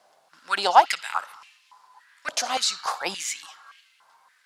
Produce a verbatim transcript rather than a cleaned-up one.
What do you like about it? What drives you crazy?